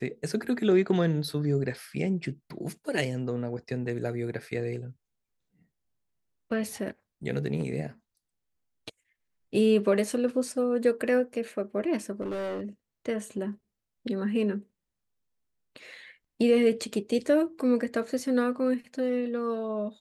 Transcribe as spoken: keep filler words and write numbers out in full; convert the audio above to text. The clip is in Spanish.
Sí, eso creo que lo vi como en su biografía en YouTube, por ahí anda una cuestión de la biografía de Elon. Puede ser. Yo no tenía idea. Y por eso le puso, yo creo que fue por eso, por lo de Tesla, me imagino. Y desde chiquitito, como que está obsesionado con esto de los